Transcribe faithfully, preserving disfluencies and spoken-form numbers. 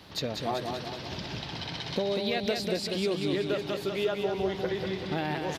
अच्छा, तो ये दस दस की होगी, ये दस दस की या दोनों ही खरीदी।